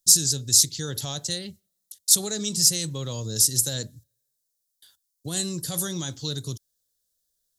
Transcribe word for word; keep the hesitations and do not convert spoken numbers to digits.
of the Securitate. So what I mean to say about all this is that when covering my political